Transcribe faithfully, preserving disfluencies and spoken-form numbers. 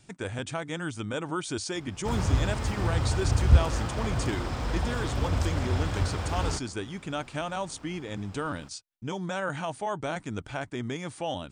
The Hedgehog enters the metaverse as Sega joins the N F T ranks this two thousand twenty-two. If there is one thing the Olympics have taught us is that you cannot count out speed and endurance, no matter how far back in the pack they may have fallen.